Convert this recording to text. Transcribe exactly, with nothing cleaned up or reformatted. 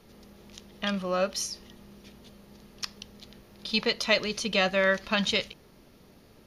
envelopes. Keep it tightly together, punch it